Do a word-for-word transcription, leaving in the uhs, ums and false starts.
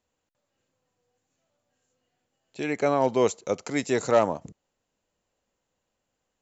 телеканал дождь открытие храма